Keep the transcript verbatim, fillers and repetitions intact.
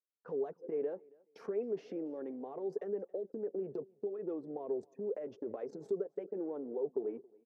collect data, train machine learning models, and then ultimately deploy those models to edge devices so that they can run locally